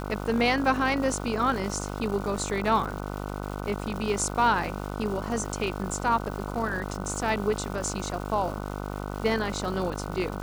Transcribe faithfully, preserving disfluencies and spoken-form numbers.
If the man behind us be honest, he will go straight on. If he be a spy, he will hesitate and stop at the corner to decide which of us he shall follow. Then I shall know what to do.